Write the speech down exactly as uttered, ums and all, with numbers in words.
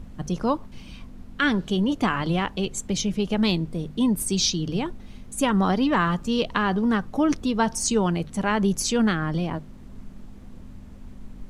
Anche in Italia e specificamente in Sicilia siamo arrivati ad una coltivazione tradizionale